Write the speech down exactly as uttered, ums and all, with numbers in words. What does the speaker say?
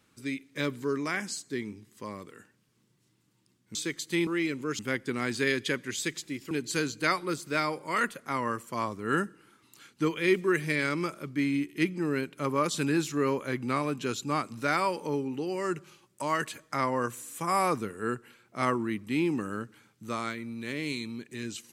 the everlasting Father. sixteen three and verse, in fact, in Isaiah chapter sixty-three, it says, doubtless thou art our Father, though Abraham be ignorant of us and Israel acknowledge us not. Thou, O Lord, art our Father, our Redeemer. Thy name is